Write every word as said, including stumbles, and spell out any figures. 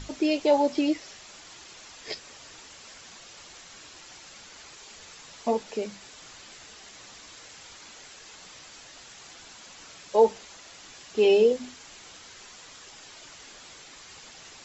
होती है क्या वो चीज? Okay okay